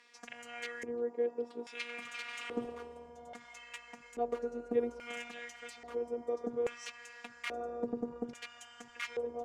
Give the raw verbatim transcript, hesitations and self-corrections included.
And I already regret this decision. Not because it's getting to my neck, especially in public, but um, it's really